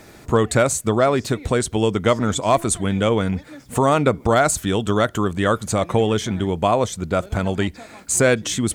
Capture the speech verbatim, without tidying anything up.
protests. The rally took place below the governor's office window, and Ferranda Brassfield, director of the Arkansas Coalition to Abolish the Death Penalty, said she was